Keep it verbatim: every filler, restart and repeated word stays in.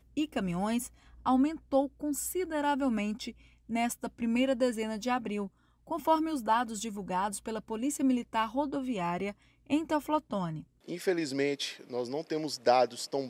e caminhões aumentou consideravelmente nesta primeira dezena de abril, conforme os dados divulgados pela Polícia Militar Rodoviária em Teoflotone. Infelizmente, nós não temos dados tão